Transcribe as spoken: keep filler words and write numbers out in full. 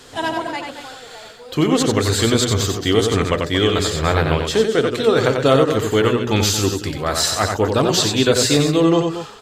Tuvimos conversaciones constructivas con el Partido Nacional anoche, pero quiero dejar claro que fueron constructivas. Acordamos seguir haciéndolo